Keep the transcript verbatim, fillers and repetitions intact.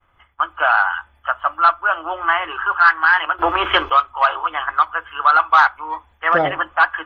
มันก็กับสำหรับเรื่องวงในหรือคือผ่านมาเนี่ยมันบ่มีเสียงตอนก่อยว่าอย่างนั้นเนาะก็ถือว่าลำบากอยู่แต่ว่าจะได้มันตัด